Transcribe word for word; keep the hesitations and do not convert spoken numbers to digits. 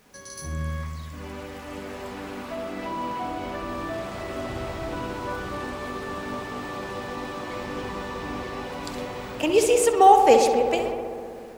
Can you see some more fish, Pippin?